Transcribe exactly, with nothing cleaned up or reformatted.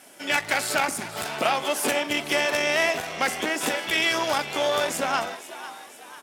Minha cachaça pra você me querer, mas percebi uma coisa.